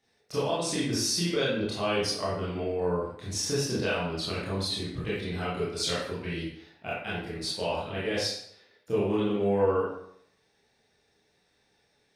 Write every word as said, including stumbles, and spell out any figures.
So obviously the seabed and the tides are the more consistent elements when it comes to predicting how good the surf will be at any given spot. And I guess though one of the more